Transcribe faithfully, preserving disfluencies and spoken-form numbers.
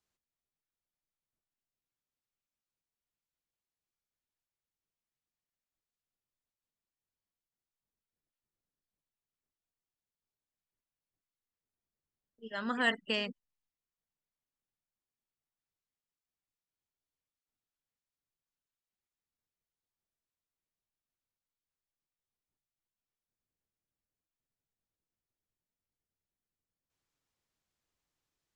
Y vamos a ver qué.